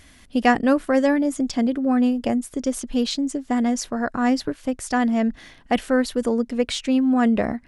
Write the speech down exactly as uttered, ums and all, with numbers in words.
He got no further in his intended warning against the dissipations of Venice, for her eyes were fixed on him, at first with a look of extreme wonder,